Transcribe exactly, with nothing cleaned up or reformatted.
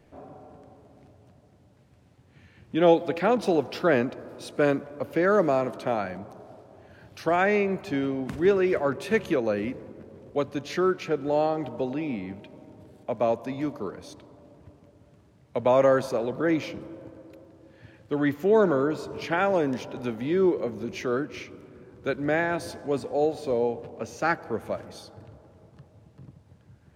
You know, the Council of Trent spent a fair amount of time trying to really articulate what the Church had long believed about the Eucharist, about our celebration. The Reformers challenged the view of the Church that Mass was also a sacrifice.